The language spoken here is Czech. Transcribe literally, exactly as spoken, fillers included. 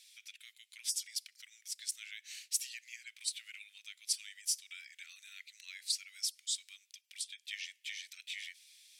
Já teďko jako cross-celý spektrum vždycky snaží z té jedné hry prostě vydolovat jako co nejvíc to jde, ideálně nějakým live service způsobem to prostě těžit, těžit a těžit.